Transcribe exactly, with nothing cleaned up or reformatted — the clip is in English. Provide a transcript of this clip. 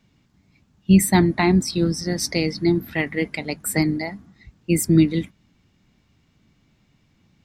He sometimes used the stage name Frederick Alexander, his middle